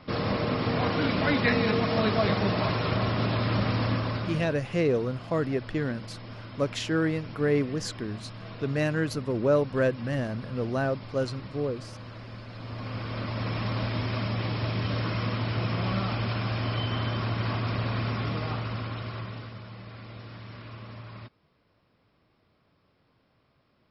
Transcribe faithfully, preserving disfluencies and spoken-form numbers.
He had a hale and hearty appearance, luxuriant gray whiskers, the manners of a well-bred man, and a loud, pleasant voice.